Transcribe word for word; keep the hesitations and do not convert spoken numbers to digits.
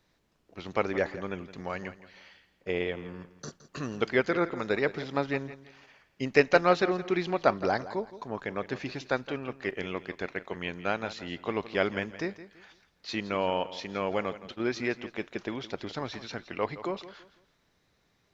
pues un par de viajes, ¿no? En el último año. Em, lo que yo te recomendaría, pues es más bien, intenta no hacer un turismo tan blanco, como que no te fijes tanto en lo que, en lo que te recomiendan así coloquialmente, sino, sino, bueno, tú decides tú qué, qué te gusta. ¿Te gustan los sitios arqueológicos?